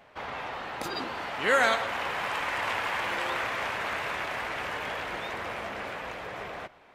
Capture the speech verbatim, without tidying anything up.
You're out.